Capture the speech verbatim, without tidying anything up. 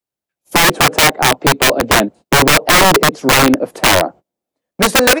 free to attack our people again. We will end its reign of terror. Mister